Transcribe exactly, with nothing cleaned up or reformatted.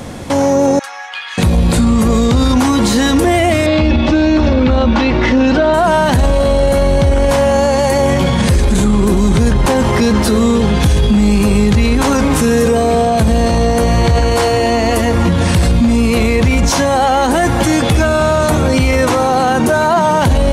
तू मुझ में इतना बिखरा है, रूह तक तू मेरी उतरा है। मेरी चाहत का ये वादा है,